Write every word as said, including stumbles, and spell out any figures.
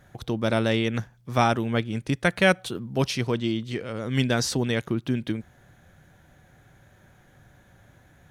Október elején várunk megint titeket. Bocsi, hogy így minden szó nélkül tűntünk.